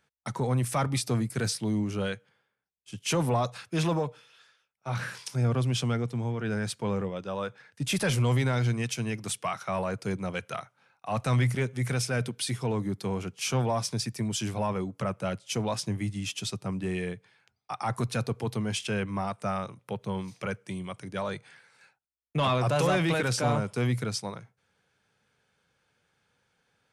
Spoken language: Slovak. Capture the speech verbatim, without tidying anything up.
ako oni farbisto vykresľujú, že, že čo vlád... Vieš, lebo... Ach, ja rozmýšľam, ako o tom hovoriť a nespoilerovať, ale ty čítaš v novinách, že niečo niekto spáchal a je to jedna veta. Ale tam vykre, vykreslia aj tú psychológiu toho, že čo vlastne si ty musíš v hlave upratať, čo vlastne vidíš, čo sa tam deje a ako ťa to potom ešte máta potom predtým a tak ďalej. No ale a tá to zapletka... je vykreslené, to je vykreslené.